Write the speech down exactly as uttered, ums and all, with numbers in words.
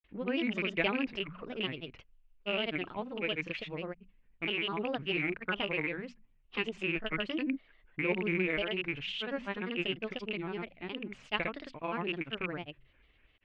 Williams was gallant and holy knight, read in all the ways of chivalry, and in all of the younger cavaliers, handsome person, nobly bearing the surest and able to unite and stoutest arm in the fray.